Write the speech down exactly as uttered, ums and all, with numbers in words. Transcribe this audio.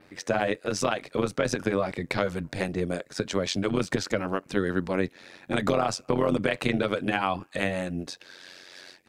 Next day, it was like, it was basically like a COVID pandemic situation. It was just going to rip through everybody, and it got us, but we're on the back end of it now, and